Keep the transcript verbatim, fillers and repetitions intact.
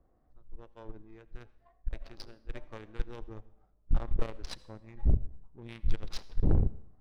و قابلیت تکه زنده کایلر را هم بررسی کنیم او اینجاست.